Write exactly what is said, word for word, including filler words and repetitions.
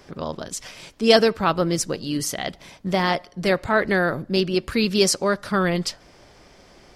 vulvas. The other problem is what you said, that their partner, maybe a previous or current